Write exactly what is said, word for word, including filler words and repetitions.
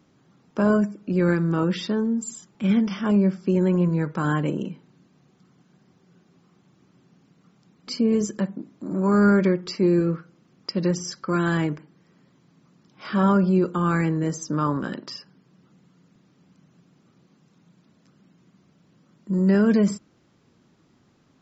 both your emotions and how you're feeling in your body. Choose a word or two to describe how you are in this moment. Notice